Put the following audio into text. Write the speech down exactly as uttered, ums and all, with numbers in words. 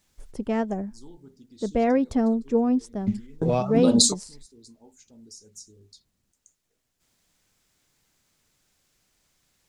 together. The baritone joins them, rages.